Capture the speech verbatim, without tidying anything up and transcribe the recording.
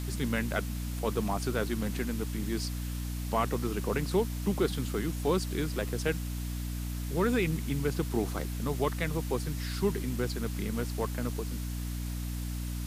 obviously meant at, for the masses, as you mentioned in the previous part of this recording. So two questions for you. First is, like I said, what is the in investor profile? You know, what kind of a person should invest in a P M S? What kind of person